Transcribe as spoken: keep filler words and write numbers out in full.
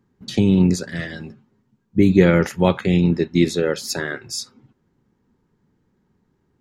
Kings and beggars walking the desert sands.